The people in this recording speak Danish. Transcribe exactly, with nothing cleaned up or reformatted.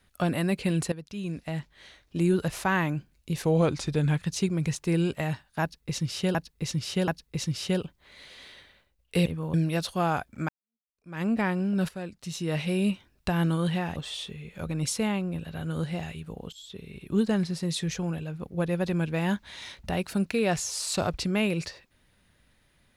Og en anerkendelse af værdien af levet erfaring i forhold til den her kritik, man kan stille, er ret essentiel, ret essentiel, ret essentiel. Jeg tror mange gange, når folk de siger, hey, der er noget her i vores øh, organisering, eller der er noget her i vores øh, uddannelsesinstitution, eller whatever det måtte være, der ikke fungerer så optimalt,